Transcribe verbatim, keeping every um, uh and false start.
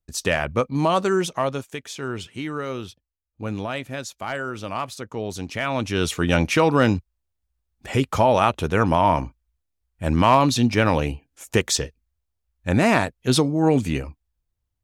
it's dad. But mothers are the fixers, heroes. When life has fires and obstacles and challenges for young children, they call out to their mom. And moms in generally fix it. And that is a worldview.